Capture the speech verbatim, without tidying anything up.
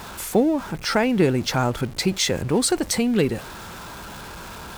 For a trained early childhood teacher and also the team leader,